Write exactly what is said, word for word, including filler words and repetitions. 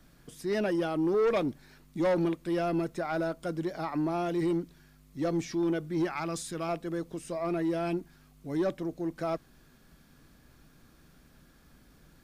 siinayaa nuuran yowma alqiyaamati calaa qadri acmaalihim yamshuuna bihi cala asiraati bay ku soconayaan wayatruku lkaa